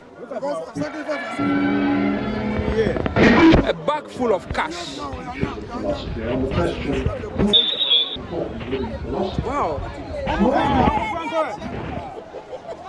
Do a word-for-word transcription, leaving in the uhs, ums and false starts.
A bag full of cash. Wow.